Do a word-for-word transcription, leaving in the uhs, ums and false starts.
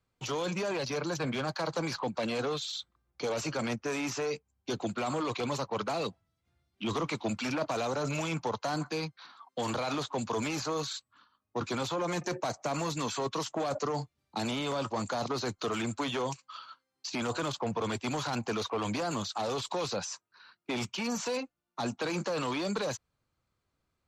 Yo el día de ayer les envié una carta a mis compañeros que básicamente dice que cumplamos lo que hemos acordado. Yo creo que cumplir la palabra es muy importante, honrar los compromisos, porque no solamente pactamos nosotros cuatro, Aníbal, Juan Carlos, Héctor Olimpo y yo, sino que nos comprometimos ante los colombianos a dos cosas. El quince al treinta de noviembre